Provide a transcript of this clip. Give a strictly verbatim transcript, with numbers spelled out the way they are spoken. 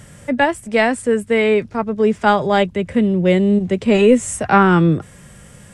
My best guess is they probably felt like they couldn't win the case. Um,